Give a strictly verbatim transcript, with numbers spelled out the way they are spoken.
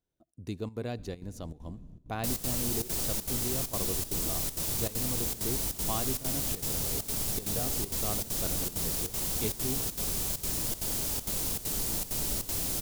ദിഗംബര ജൈന സമൂഹം പാലിത്താനയിലെ ശത്രുഞ്ജയ പർവ്വതത്തിലുള്ള ജൈനമതത്തിന്റെ പാലിത്താന ക്ഷേത്രങ്ങളെ എല്ലാ തീർത്ഥാടന സ്ഥലങ്ങളിലും വെച്ച് ഏറ്റവും